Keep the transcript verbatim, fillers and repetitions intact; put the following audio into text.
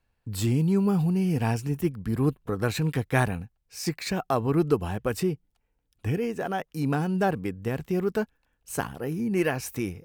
जेएनयूमा हुने राजनीतिक विरोध प्रदर्शनका कारण शिक्षा अवरुद्ध भएपछि धेरैजना इमानदार विद्यार्थीहरू त साह्रै निराश थिए।